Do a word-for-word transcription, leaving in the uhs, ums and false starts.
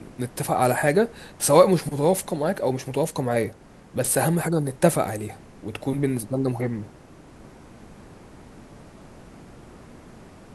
نتفق على حاجة، سواء مش متوافقة معاك او مش متوافقة معايا، بس اهم حاجة نتفق عليها وتكون بالنسبة لنا مهمة.